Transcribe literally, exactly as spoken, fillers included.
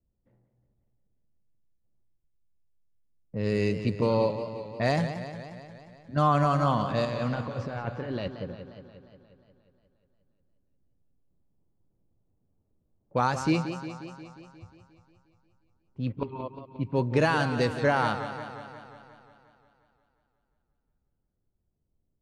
Eh, tipo, eh? No, no, no, è una cosa a tre lettere. Quasi? Tipo, tipo grande fra.